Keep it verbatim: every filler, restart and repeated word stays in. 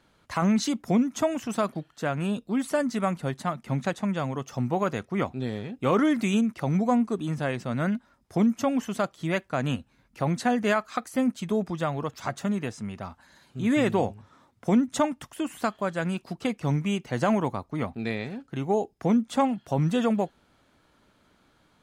당시 본청 수사국장이 울산지방경찰청장으로 전보가 됐고요. 네. 열흘 뒤인 경무관급 인사에서는 본청 수사기획관이 경찰대학 학생지도부장으로 좌천이 됐습니다. 이외에도 음. 본청 특수수사과장이 국회 경비대장으로 갔고요. 네. 그리고 본청 범죄정보